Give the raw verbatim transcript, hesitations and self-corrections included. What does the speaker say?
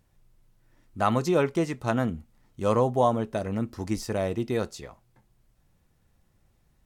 나머지 열 개 지파는 여로보암을 따르는 북이스라엘이 되었지요.